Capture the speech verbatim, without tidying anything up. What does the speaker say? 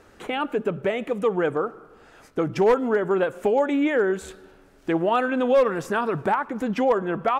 camped at the bank of the river, the Jordan River, that forty years they wandered in the wilderness. Now they're back at the Jordan. They're about